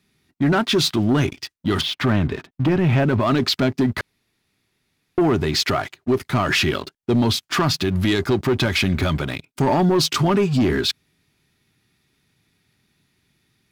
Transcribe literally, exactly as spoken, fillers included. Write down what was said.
You're not just late, you're stranded. Get ahead of unexpected or they strike with CarShield, the most trusted vehicle protection company. For almost twenty years,